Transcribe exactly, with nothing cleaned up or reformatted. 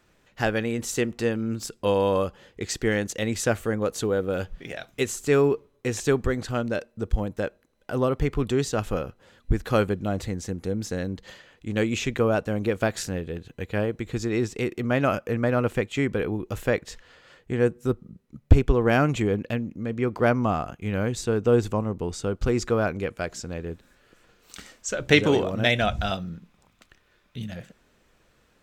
have any symptoms or experience any suffering whatsoever, yeah, it still it still brings home that the point that a lot of people do suffer with COVID nineteen symptoms, and you know you should go out there and get vaccinated, okay? Because it is it, it may not it may not affect you, but it will affect you know the people around you and, and maybe your grandma, you know, so those vulnerable. So please go out and get vaccinated. So people may not um you know